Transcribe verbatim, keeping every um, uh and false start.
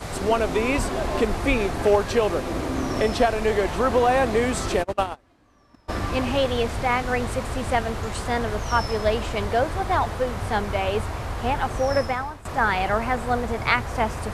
One of these can feed four children. In Chattanooga, Drew Balea, News Channel nine. In Haiti, a staggering sixty-seven percent of the population goes without food some days, can't afford a balanced diet, or has limited access to